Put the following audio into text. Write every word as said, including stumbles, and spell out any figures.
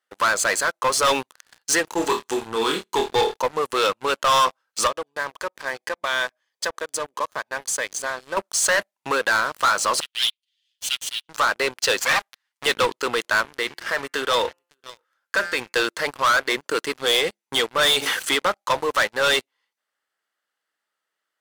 và rải rác có dông. Riêng khu vực vùng núi, cục bộ có mưa vừa, mưa to, gió đông nam cấp hai, cấp ba. Trong cơn dông có khả năng xảy ra lốc, sét, mưa đá và gió giật. Và đêm trời rét, nhiệt độ từ mười tám đến hai mươi tư độ. Các tỉnh từ Thanh Hóa đến Thừa Thiên Huế, nhiều mây, phía Bắc có mưa vài nơi.